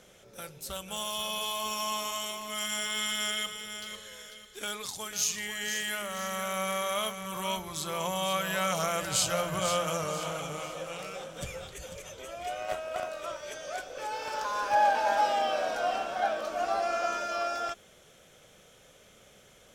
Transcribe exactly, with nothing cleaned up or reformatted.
تمام دلخوشیم روزه های هر شب